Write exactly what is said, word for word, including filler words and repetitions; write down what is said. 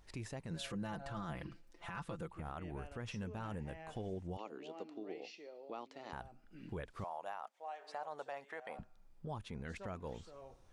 sixty seconds from that time, half of the crowd were threshing about in the cold waters of the pool, while Tad, who had crawled out, sat on the bank dripping, watching their struggles.